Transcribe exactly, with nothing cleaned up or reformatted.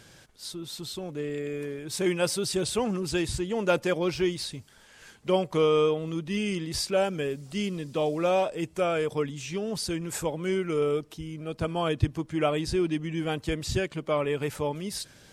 Ce, ce sont des, c'est une association que nous essayons d'interroger ici. Donc euh, on nous dit l'islam est din, dawla, État et religion. C'est une formule euh, qui notamment a été popularisée au début du vingtième siècle par les réformistes.